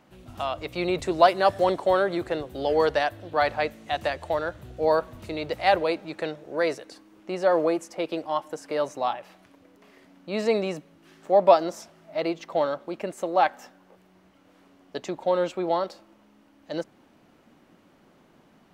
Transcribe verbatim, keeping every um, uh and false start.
Uh, if you need to lighten up one corner, you can lower that ride height at that corner, or if you need to add weight, you can raise it. These are weights taking off the scales live. Using these four buttons at each corner, we can select the two corners we want, and this